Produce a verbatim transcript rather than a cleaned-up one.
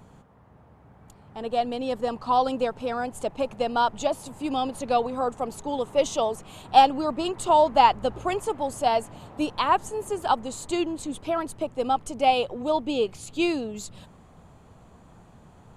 And again, many of them calling their parents to pick them up. Just a few moments ago, we heard from school officials, and we're being told that the principal says the absences of the students whose parents picked them up today will be excused.